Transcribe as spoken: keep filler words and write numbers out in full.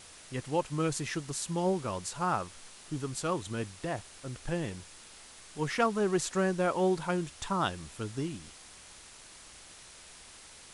Yet what mercy should the small gods have, who themselves made death and pain? Or shall they restrain their old hound Time for thee?